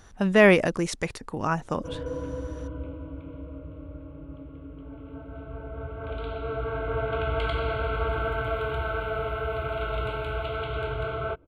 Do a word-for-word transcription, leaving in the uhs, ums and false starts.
A very ugly spectacle, I thought.